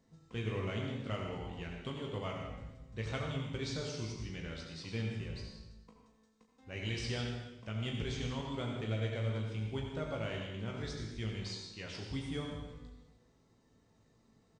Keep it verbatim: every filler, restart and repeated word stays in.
Pedro Laín Entralgo y Antonio Tobar dejaron impresas sus primeras disidencias. La Iglesia también presionó durante la década del cincuenta para eliminar restricciones que, a su juicio,